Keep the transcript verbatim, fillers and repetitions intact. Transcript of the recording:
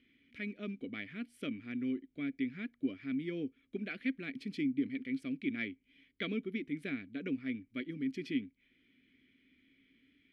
Thanh âm của bài hát Sẩm Hà Nội qua tiếng hát của Hà My O cũng đã khép lại chương trình Điểm hẹn cánh sóng kỳ này. Cảm ơn quý vị thính giả đã đồng hành và yêu mến chương trình.